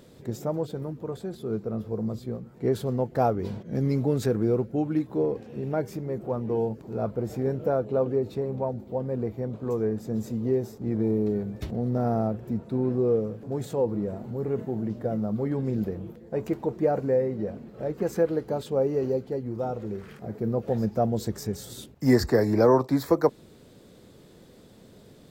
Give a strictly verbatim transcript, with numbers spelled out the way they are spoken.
Que estamos en un proceso de transformación, que eso no cabe en ningún servidor público, y máxime cuando la presidenta Claudia Sheinbaum pone el ejemplo de sencillez y de una actitud muy sobria, muy republicana, muy humilde. Hay que copiarle a ella, hay que hacerle caso a ella y hay que ayudarle a que no cometamos excesos. Y es que Aguilar Ortiz fue capaz